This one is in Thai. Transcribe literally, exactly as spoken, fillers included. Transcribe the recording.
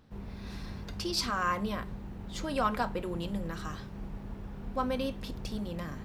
ที่ช้าเนี่ยช่วยย้อนกลับไปดูนิดนึงนะคะว่าไม่ได้ผิดที่นี้นะ